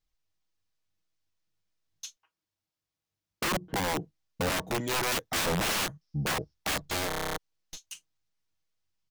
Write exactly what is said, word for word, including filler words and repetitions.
Otu mgbakwunyere ala bụ atọ.